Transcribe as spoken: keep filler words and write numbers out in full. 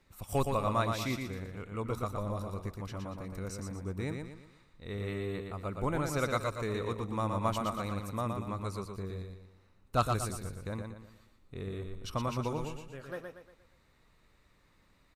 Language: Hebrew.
לפחות ברמה האישית, ולא בהכרח ברמה החברתית, כמו שאמרת, אינטרסים מנוגדים. אבל בואו ננסה לקחת עוד דוגמה ממש מהחיים עצמם, דוגמה כזאת תכלס יותר, כן? יש לך משהו בראש? בהחלט.